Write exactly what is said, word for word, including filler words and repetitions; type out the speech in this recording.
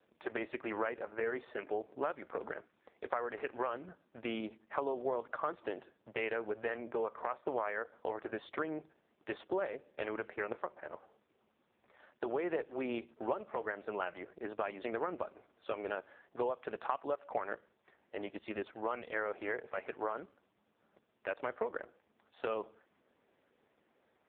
to basically write a very simple LabVIEW program. If I were to hit run, the hello world constant data would then go across the wire over to the string display, and it would appear on the front panel. The way that we run programs in LabVIEW is by using the run button. So I'm going to go up to the top left corner, and you can see this run arrow here. If I hit run, that's my program. So